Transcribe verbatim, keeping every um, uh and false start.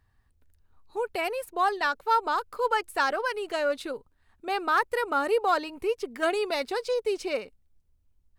હું ટેનિસ બોલ નાખવામાં ખૂબ જ સારો બની ગયો છું. મેં માત્ર મારી બોલિંગથી જ ઘણી મેચો જીતી છે.